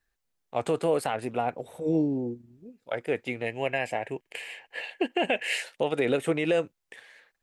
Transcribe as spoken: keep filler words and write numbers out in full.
อ๋อโทษโทษสามสิบล้านโอ้โหขอให้เกิดจริงเลยงวดหน้าสาธุปกติเริ่มช่วงนี้เริ่ม